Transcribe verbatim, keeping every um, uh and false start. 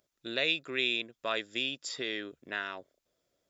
Lay green by V two now.